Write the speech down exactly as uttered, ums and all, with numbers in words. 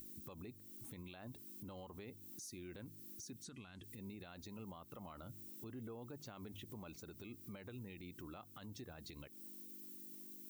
Republic, Finland, Norway, Sweden, Switzerland എന്നീ രാജ്യങ്ങൾ മാത്രമാണ് ഒരു ലോക ചാമ്പ്യൻഷിപ്പ് മത്സരത്തിൽ മെഡൽ നേടിയിട്ടുള്ള അഞ്ച് രാജ്യങ്ങൾ.